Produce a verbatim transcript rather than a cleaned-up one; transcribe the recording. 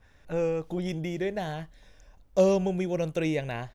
เออกูยินดีด้วยนะเออมึงมีวงดนตรียังนะ